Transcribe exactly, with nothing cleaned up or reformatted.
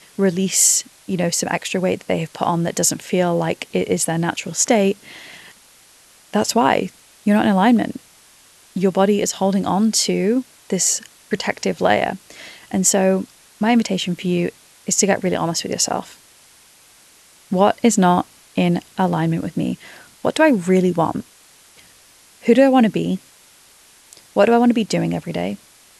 release, you know, some extra weight that they have put on that doesn't feel like it is their natural state, that's why you're not in alignment. Your body is holding on to this protective layer. And so my invitation for you is to get really honest with yourself. What is not in alignment with me? What do I really want? Who do I want to be? What do I want to be doing every day?